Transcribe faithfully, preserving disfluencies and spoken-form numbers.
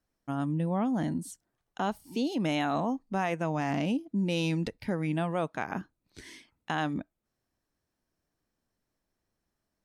from New Orleans. A female, by the way, named Karina Roca. Um,